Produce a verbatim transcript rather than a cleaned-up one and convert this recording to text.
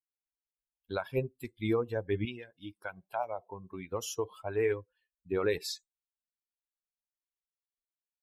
La gente criolla bebía y cantaba con ruidoso jaleo de olés.